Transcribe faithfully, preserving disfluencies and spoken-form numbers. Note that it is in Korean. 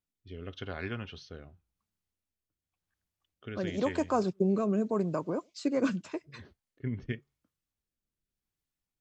이제 연락처를 알려는 줬어요. 그래서 아니, 이제 이렇게까지 공감을 해버린다고요? 시객한테? 근데